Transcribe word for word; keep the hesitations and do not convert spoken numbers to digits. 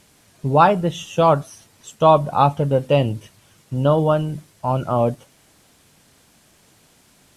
Why the shots stopped after the tenth, no one on earth